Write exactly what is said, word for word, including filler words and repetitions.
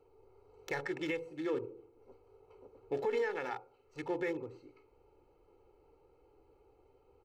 逆ギレするように怒りながら自己弁護し、